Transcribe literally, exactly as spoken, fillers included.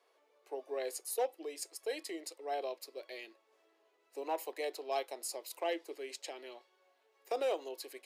progress, so please stay tuned right up to the end. Do not forget to like and subscribe to this channel. Turn on notifications